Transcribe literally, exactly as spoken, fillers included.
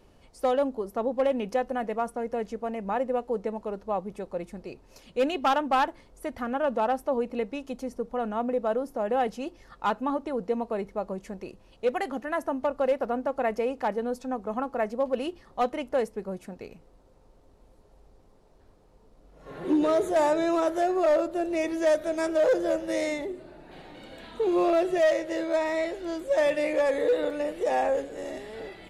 स्थलଙ୍କୁ ସବୁବେଳେ ନିର୍ଯାତନା ଦେବା ସହିତ ଜୀବନ ମାରିଦେବାକୁ ଉଦ୍ୟମ କରୁଥିବା ଅଭିଯୋଗ କରିଛନ୍ତି। ଏନି ବାରମ୍ବାର ସେ ଥାନାର ଦ୍ୱାରସ୍ଥ ହୋଇଥିଲେ ବି କିଛି ସୁଫଳ ନ ମିଳିବାରୁ ସ୍ଥଳ ଆଜି ଆତ୍ମାହୁତି ଉଦ୍ୟମ କରିଥିବା କହିଛନ୍ତି। ଏପଟେ ଘଟଣା ସମ୍ପର୍କରେ ତଦନ୍ତ କରାଯାଇ କାର୍ଯ୍ୟାନୁଷ୍ଠାନ ଗ୍ରହଣ କରାଯିବ ବୋଲି ଅତିରିକ୍ତ ଏସପି କହିଛନ୍ତି। ମୋ ସ୍ୱାମୀ ମୋତେ ବହୁତ ନିର୍ଯାତନା ଦେଉଛନ୍ତି, ମୁଁ ସେଇଥିପାଇଁ ସୁସାଇଡ୍ କରିବି ବୋଲି ଚାହୁଁଛି।